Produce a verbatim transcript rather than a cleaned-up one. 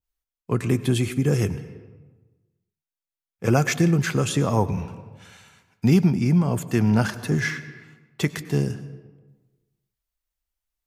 und legte sich wieder hin. Er lag still und schloss die Augen. Neben ihm auf dem Nachttisch tickte